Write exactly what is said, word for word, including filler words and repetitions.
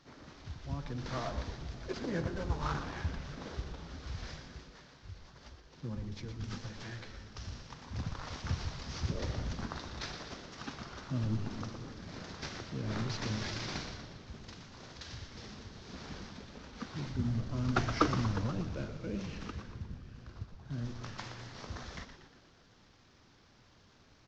Walk and talk. It's me, I've done a lot. You want to get your backpack? Um, yeah, I'm just going to do my arm and shine my light that way. Alright.